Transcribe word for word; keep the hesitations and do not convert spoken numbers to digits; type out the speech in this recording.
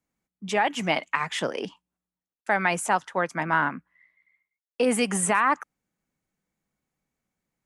judgment, actually, from myself towards my mom is exactly